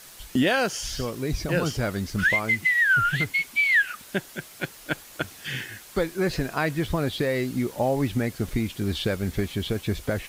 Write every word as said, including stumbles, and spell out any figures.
Yes. So at least someone's yes. having some fun. But listen, I just want to say you always make the Feast of the Seven Fish such a special